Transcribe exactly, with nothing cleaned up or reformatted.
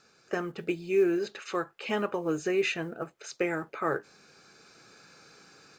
them to be used for cannibalization of spare part.